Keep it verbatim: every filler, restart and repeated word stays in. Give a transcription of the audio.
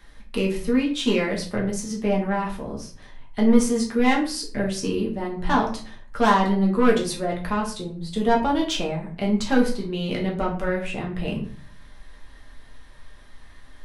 gave three cheers for Missus Van Raffles, and Missus Gramercy Van Pelt, clad in a gorgeous red costume, stood up on a chair and toasted me in a bumper of champagne.